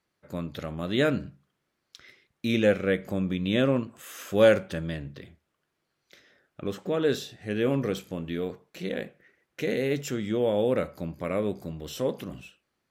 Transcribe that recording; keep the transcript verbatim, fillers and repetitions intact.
contra Madián, y le reconvinieron fuertemente. A los cuales Gedeón respondió: ¿Qué, qué he hecho yo ahora comparado con vosotros?